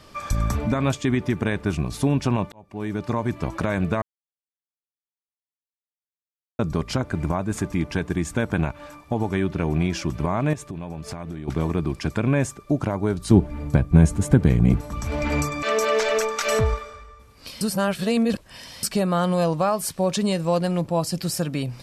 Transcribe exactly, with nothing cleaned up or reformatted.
Danas će biti pretežno sunčano, toplo i vetrovito. Krajem dana do čak dvadeset četiri stepena. Ovoga jutra u Nišu dvanaest, u Novom Sadu i u Beogradu četrnaest, u Kragujevcu petnaest stepeni. Naš premijer Emanuel Valls počinje dvodnevnu posetu Srbiji.